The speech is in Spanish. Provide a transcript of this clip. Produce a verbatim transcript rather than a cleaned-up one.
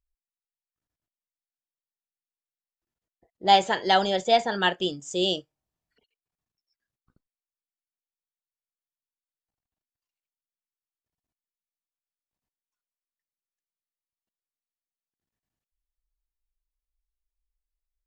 La, de San- la Universidad de San Martín, sí.